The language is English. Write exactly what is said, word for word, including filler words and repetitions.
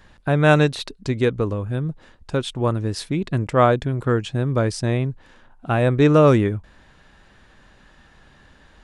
I managed to get below him, touched one of his feet, and tried to encourage him by saying, "I am below you."